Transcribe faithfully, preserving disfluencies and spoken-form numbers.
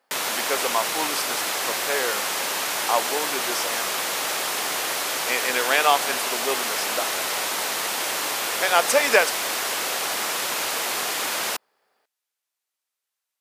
Because of my foolishness to prepare, I wounded this animal. And, and it ran off into the wilderness and died. And I tell you that